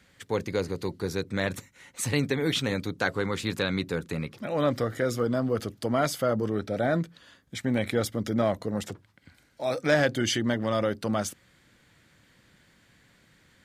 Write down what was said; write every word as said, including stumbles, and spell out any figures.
sportigazgatók között, mert szerintem ők sem nagyon tudták, hogy most hirtelen mi történik. Onnantól kezdve, hogy nem volt ott Tomás, felborult a rend, és mindenki azt mondta, hogy na, akkor most a lehetőség megvan arra, hogy Tomás